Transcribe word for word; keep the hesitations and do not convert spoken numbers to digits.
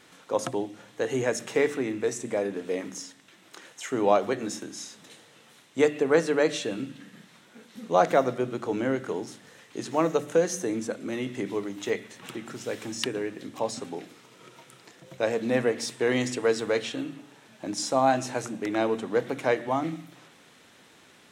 Gospel that he has carefully investigated events through eyewitnesses. Yet the resurrection, like other biblical miracles, is one of the first things that many people reject because they consider it impossible. They have never experienced a resurrection, and science hasn't been able to replicate one.